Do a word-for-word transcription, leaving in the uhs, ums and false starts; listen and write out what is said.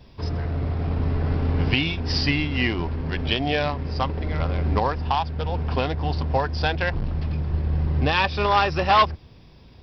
V C U, Virginia something or other, North Hospital Clinical Support Center. Nationalize the health